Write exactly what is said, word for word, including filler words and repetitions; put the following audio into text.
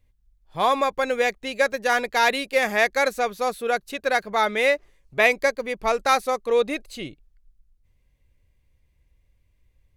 हम अपन व्यक्तिगत जानकारीकेँ हैकरसभसँ सुरक्षित रखबामे बैंकक विफलतासँ क्रोधित छी।